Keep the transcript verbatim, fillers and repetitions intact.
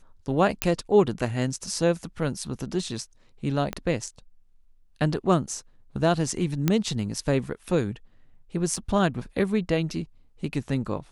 The White Cat ordered the hands to serve the Prince with the dishes he liked best, and at once, without his even mentioning his favourite food, he was supplied with every dainty he could think of.